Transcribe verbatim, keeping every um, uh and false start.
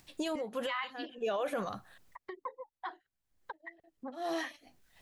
因为我不知道他聊什么。唉，